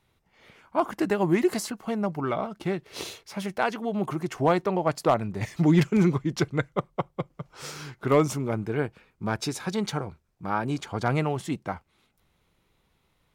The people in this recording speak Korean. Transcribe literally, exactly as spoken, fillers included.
아 그때 내가 왜 이렇게 슬퍼했나 몰라. 걔 사실 따지고 보면 그렇게 좋아했던 것 같지도 않은데 뭐 이러는 거 있잖아요. 그런 순간들을 마치 사진처럼 많이 저장해 놓을 수 있다.